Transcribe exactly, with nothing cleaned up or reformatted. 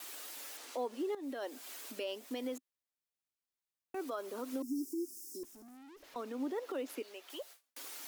অভিনন্দন, bank manager বন্ধক নোহোৱাকৈ অনুমোদন কৰিছিল নেকি?